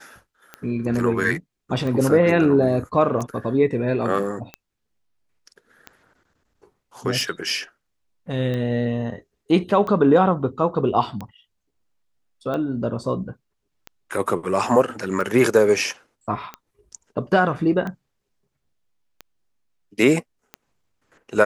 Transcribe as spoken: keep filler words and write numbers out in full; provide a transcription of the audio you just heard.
الجنوبية، ها؟ الجنوبية. عشان الجنوبية فهد هي الجنوبية. القارة، فطبيعي تبقى هي الأكبر، اه. صح. خش يا ماشي. باشا. آه... إيه الكوكب اللي يعرف بالكوكب الأحمر؟ سؤال الدراسات ده. كوكب الأحمر ده المريخ ده يا باشا. صح. طب تعرف ليه بقى؟ ليه؟ لا